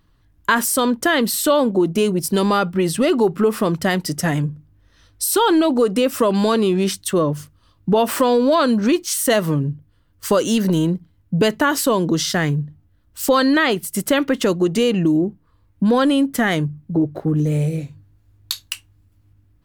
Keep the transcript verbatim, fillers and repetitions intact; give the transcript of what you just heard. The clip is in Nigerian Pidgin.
as sometimes sun go dey with normal breeze wey go blow from time to time. Sun no go dey from morning reach twelve, but from one reach seven for evening, better sun go shine. For night, the temperature go dey low, morning time go cool.